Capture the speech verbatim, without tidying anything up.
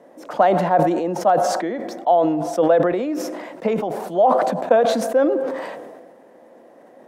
claim to have the inside scoops on celebrities. People flock to purchase them.